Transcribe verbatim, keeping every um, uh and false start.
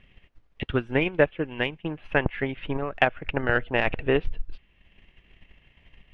It was named after the nineteenth century female African-American activist